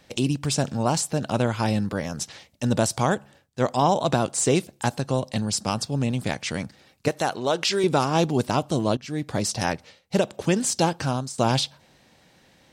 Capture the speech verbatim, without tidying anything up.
eighty percent less than other high-end brands. And the best part? They're all about safe, ethical, and responsible manufacturing. Get that luxury vibe without the luxury price tag. Hit up quince.com slash